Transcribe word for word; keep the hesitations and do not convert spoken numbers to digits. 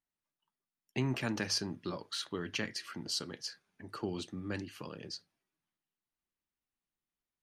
Incandescent blocks were ejected from the summit and caused many fires.